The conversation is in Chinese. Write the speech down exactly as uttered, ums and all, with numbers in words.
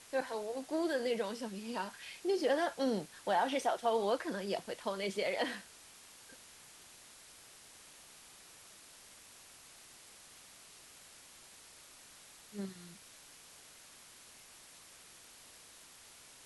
就很无辜的那种小绵羊，你就觉得，嗯，我要是小偷，我可能也会偷那些人。嗯。